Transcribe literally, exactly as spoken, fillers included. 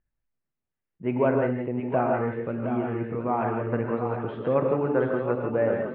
Dei guarda intentare, fallire, riprovare, guardare cosa ha dato storto, guardare cosa ha dato bello.